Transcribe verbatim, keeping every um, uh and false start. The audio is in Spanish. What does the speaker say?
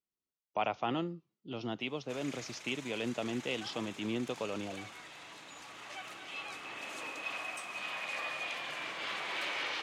Para Fanon, los nativos deben resistir violentamente el sometimiento colonial.